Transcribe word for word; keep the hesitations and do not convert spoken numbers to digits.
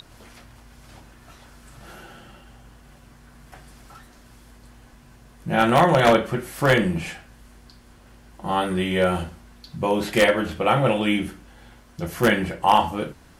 Now normally I would put fringe on the uh, bow scabbards, but I'm going to leave the fringe off of it